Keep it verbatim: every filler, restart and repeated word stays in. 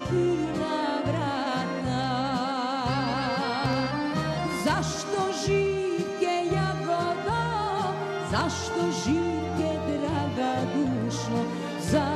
Puna vrata, zašto živke jagodo, zašto živke draga dušo,